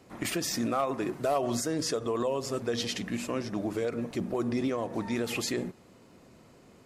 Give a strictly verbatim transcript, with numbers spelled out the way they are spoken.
Isto é sinal de, da ausência dolosa das instituições do governo que poderiam acudir à sociedade.